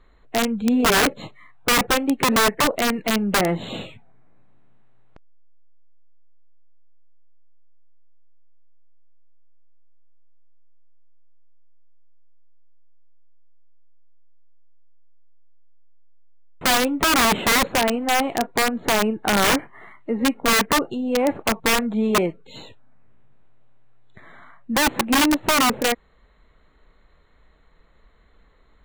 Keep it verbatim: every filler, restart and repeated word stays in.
and G H perpendicular to N N dash. Find the ratio sin I upon sin R is equal to E F upon G H. This gives the reflection